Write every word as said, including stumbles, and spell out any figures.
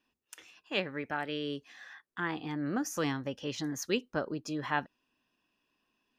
Hey, everybody. I am mostly on vacation this week, but we do have